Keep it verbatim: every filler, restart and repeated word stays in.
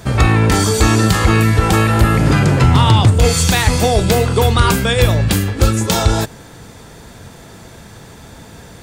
Ah, folks back home won't go my bail.